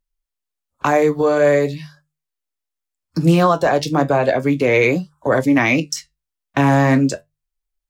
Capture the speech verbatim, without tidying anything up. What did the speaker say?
I would kneel at the edge of my bed every day or every night. And